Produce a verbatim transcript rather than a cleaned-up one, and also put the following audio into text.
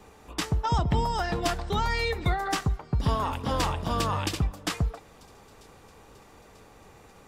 Oh boy, what flavor? Pie, pie, pie.